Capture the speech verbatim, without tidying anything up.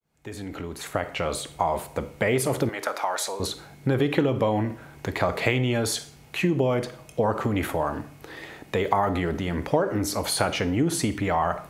This includes fractures of the base of the metatarsals, navicular bone, the calcaneus, cuboid or cuneiform. They argued the importance of such a new C P R